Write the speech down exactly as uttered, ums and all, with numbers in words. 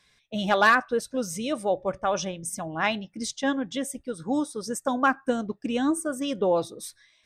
Em relato exclusivo ao portal G M C Online, Cristiano disse que os russos estão matando crianças e idosos.